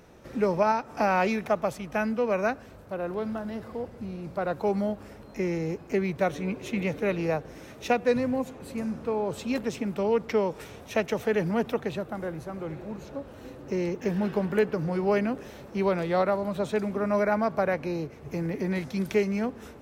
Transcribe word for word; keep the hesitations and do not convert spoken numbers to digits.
Los va a ir capacitando, ¿verdad?, para el buen manejo y para cómo eh, evitar siniestralidad. Ya tenemos ciento siete, ciento ocho ya choferes nuestros que ya están realizando el curso. Eh, es muy completo, es muy bueno. Y bueno, y ahora vamos a hacer un cronograma para que en, en el quinquenio